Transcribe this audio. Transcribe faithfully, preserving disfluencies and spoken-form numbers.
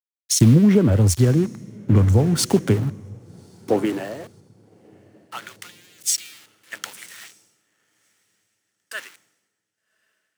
si můžeme rozdělit do dvou skupin. Povinné a doplňující nepovinné. Tedy